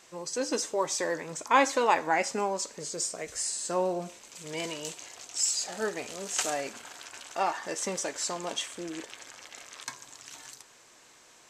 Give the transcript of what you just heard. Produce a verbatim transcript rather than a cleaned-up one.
This is four servings. I always feel like rice noodles is just like so many servings. Like, ah, it seems like so much food.